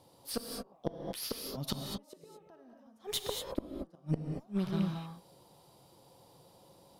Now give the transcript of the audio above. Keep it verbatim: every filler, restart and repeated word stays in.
없어요. 저 십이월 달에 한 삼십 퍼센트 넘지 않았습니다.